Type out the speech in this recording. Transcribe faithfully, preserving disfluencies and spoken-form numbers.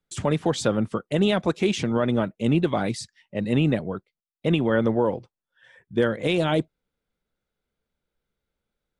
twenty-four seven for any application running on any device and any network anywhere in the world. Their A I